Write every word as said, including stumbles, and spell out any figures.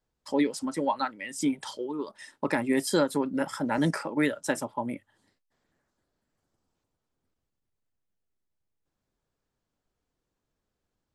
头有什么就往那里面进行投入了。我感觉这就很难能可贵的在这方面。